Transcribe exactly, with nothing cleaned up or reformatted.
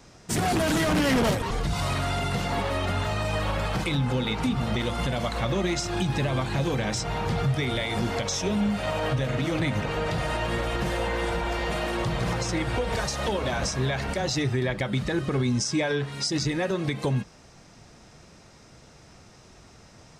El boletín de los trabajadores y trabajadoras de la educación de Río Negro. Hace pocas horas las calles de la capital provincial se llenaron de comp-